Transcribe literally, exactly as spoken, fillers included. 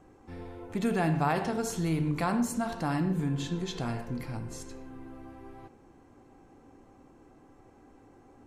wie du dein weiteres Leben ganz nach deinen Wünschen gestalten kannst.